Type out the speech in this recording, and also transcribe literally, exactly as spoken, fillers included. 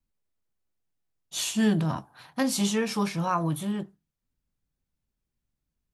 是的，但其实说实话，我就是